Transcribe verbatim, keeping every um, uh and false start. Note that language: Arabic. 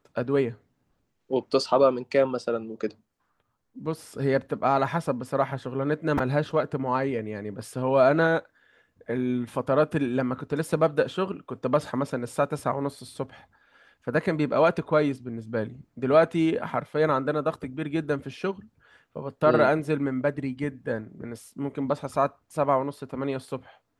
ادويه. وبتصحى بقى من كام مثلا وكده؟ بص، هي بتبقى على حسب بصراحه، شغلانتنا ملهاش وقت معين يعني. بس هو انا الفترات اللي لما كنت لسه ببدأ شغل كنت بصحى مثلا الساعة تسعة ونص الصبح، فده كان بيبقى وقت كويس بالنسبة لي. دلوقتي حرفيا عندنا ضغط كبير جدا في الشغل، فبضطر امم. أنزل من بدري جدا، من الس... ممكن بصحى الساعة سبعة ونص تمانية الصبح.